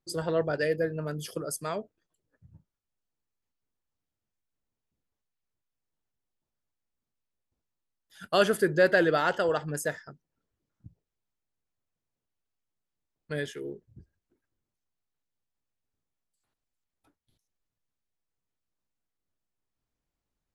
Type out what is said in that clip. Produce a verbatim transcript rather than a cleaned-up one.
بصراحه الاربع دقايق ده، لان أنا ما عنديش خلق اسمعه. اه شفت الداتا اللي بعتها وراح مسحها. ماشي قول.